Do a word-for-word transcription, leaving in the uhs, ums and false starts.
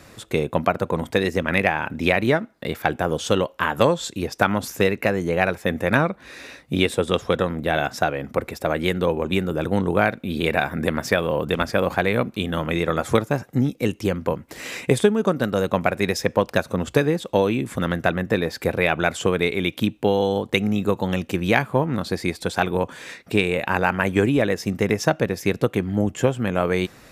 que comparto con ustedes de manera diaria. He faltado solo a dos y estamos cerca de llegar al centenar, y esos dos fueron, ya saben, porque estaba yendo o volviendo de algún lugar y era demasiado, demasiado jaleo y no me dieron las fuerzas ni el tiempo. Estoy muy contento de compartir ese podcast con ustedes. Hoy fundamentalmente les querré hablar sobre el equipo técnico con el que viajo. No sé si esto es algo que a la mayoría les interesa, pero es cierto que muchos me lo habéis